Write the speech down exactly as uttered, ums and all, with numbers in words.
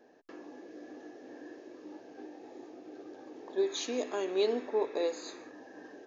включи аминку с